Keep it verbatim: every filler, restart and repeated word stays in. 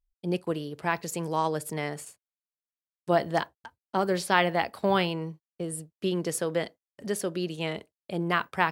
iniquity, practicing lawlessness. But the other side of that coin is being disobe- disobedient and not practicing